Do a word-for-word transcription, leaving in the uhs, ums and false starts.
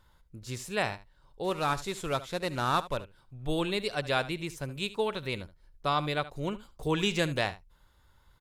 जिसलै ओह् राश्ट्री सुरक्षा दे नांऽ पर बोलने दी अजादी दी संघी घोटदे न तां मेरा खून खौली जंदा ऐ।